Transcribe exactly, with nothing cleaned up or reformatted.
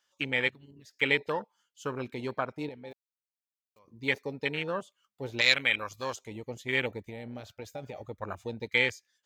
y me dé como un esqueleto sobre el que yo partir. En vez de diez contenidos, pues leerme los dos que yo considero que tienen más prestancia o que por la fuente que es